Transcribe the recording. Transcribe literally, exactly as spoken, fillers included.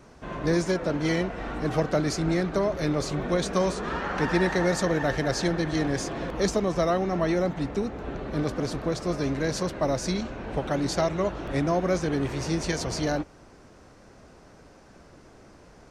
Desde también el fortalecimiento en los impuestos que tienen que ver sobre la generación de bienes. Esto nos dará una mayor amplitud en los presupuestos de ingresos para así focalizarlo en obras de beneficencia social.